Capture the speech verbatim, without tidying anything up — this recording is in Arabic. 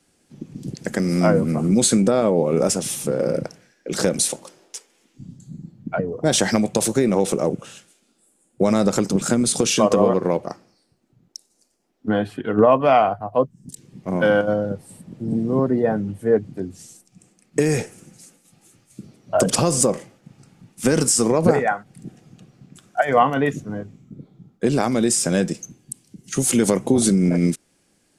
لكن ايوه صح. الموسم ده هو للاسف آه، الخامس فقط. ايوه ماشي، احنا متفقين اهو في الاول، وانا دخلت بالخامس، خش انت بقى الرابع. بالرابع. ماشي، الرابع هحط اه آه فلوريان فيرتز. ايه انت ايوه بتهزر؟ فيردز ليه الرابع؟ يا عم؟ ايوه عمل ايه السنه دي؟ ايه اللي عمل ايه السنه دي؟ شوف ليفركوزن